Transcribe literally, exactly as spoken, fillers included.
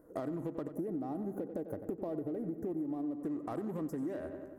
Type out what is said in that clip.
அறிமுகப்படுத்திய நான்கு கட்ட கட்டுப்பாடுகளை விக்டோரியா மாநிலத்தில் அறிமுகம் செய்ய